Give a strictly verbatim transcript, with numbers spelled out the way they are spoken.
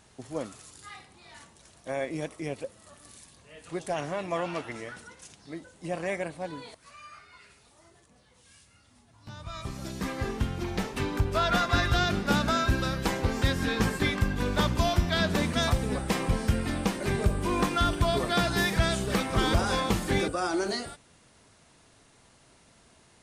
Ufuan. Eh, ihat ihat. Kuitahan marom makin ya. Ihat regar fali. Anane